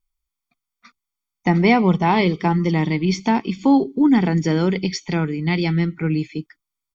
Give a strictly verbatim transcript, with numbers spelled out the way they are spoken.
També abordà el camp de la revista i fou un arranjador extraordinàriament prolífic.